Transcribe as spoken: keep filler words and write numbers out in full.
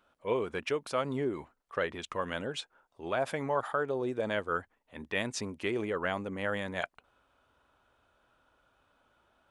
"Oh, the joke's on you," cried his tormentors, laughing more heartily than ever and dancing gaily around the marionette.